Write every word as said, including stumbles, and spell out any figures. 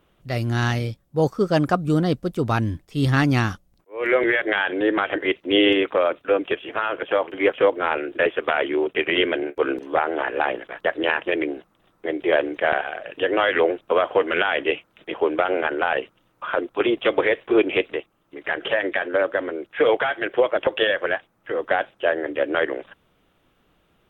ได้ง่ายบ่คือกันกับอยู่ในปัจจุบันที่หายากเรื่องเวียกงานนี่มาทำอิฐนี่ก็เริ่มเจ็ดสิบห้ากระสอบเรียกโชคงานได้สบายอยู่แต่ทีนี้มันคนวางงานหลายนะครับจักยากนิดนึงเงินเดือนก็ยังน้อยลงเพราะว่าคนมันหลายเด้มีคนวางงานหลายคันผู้ที่จะบ่เฮ็ดพื้นเฮ็ดเด้มีการแข่งกันแล้วก็มันช่วยโอกาสมันพวกกับเฒ่าแก่พุ่นแหละช่วยโอกาสจ่ายเงินเดือนน้อยลง